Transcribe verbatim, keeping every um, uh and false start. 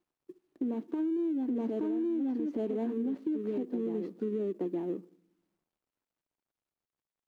La fauna de las reservas no ha sido objeto de un estudio detallado.